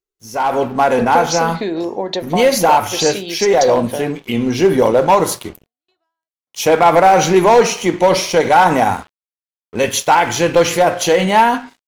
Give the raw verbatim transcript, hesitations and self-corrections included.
zawód marynarza nie zawsze sprzyjającym im żywiole morskim. Trzeba wrażliwości postrzegania, lecz także doświadczenia